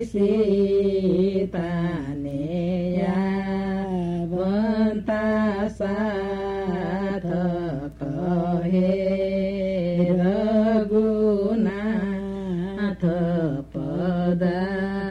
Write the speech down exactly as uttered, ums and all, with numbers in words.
सीताने आवन्ता साथ कहे रघुनाथ पदा